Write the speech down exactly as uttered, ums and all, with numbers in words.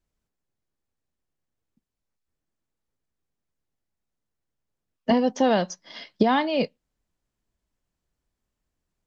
Evet, evet. Yani